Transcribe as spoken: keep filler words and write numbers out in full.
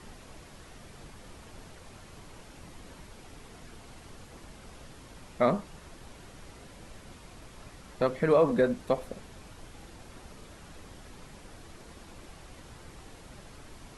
اه. طب حلو قوي بجد، تحفه.